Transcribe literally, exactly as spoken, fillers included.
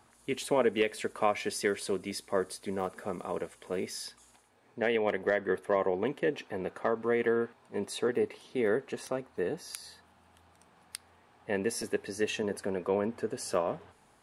You just want to be extra cautious here so these parts do not come out of place. Now you want to grab your throttle linkage and the carburetor, insert it here just like this. And this is the position it's going to go into the saw.